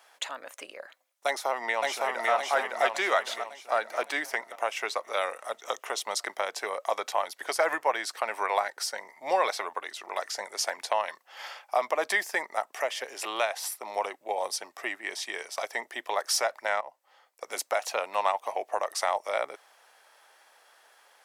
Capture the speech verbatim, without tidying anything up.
time of the year. Thanks for having me on, Thanks Sinead. For having me on, Sinead. I, I, I do actually. I, I do think the pressure is up there at, at Christmas compared to other times because everybody's kind of relaxing. More or less everybody's relaxing at the same time. Um, but I do think that pressure is less than what it was in previous years. I think people accept now that there's better non-alcohol products out there.